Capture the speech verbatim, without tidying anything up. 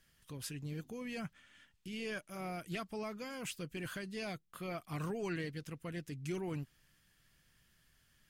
Средневековья. И э, я полагаю, что, переходя к роли митрополита Геронтия,